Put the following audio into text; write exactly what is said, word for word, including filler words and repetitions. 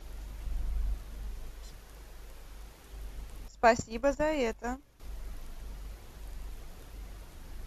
Спасибо за это.